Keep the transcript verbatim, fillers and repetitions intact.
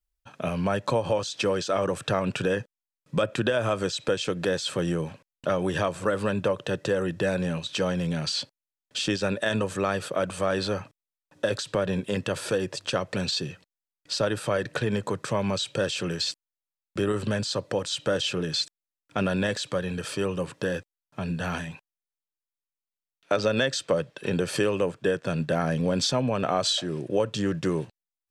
Uh, my co-host Joy is out of town today, but today I have a special guest for you. Uh, we have Reverend Doctor Terry Daniels joining us. She's an end-of-life advisor, expert in interfaith chaplaincy, certified clinical trauma specialist, bereavement support specialist, and an expert in the field of death and dying. As an expert in the field of death and dying, when someone asks you, what do you do?